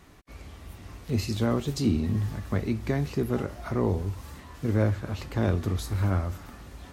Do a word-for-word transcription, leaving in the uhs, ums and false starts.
Es i draw at y dyn ac mae ugain llyfr ar ôl i'r ferch allu cael dros yr haf.